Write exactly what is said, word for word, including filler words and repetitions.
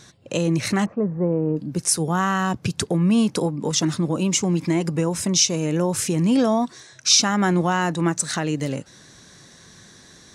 נכנס לזה בצורה פתאומית, או, או שאנחנו רואים שהוא מתנהג באופן שלא אופייני לו, שם הנורה האדומה צריכה להידלק.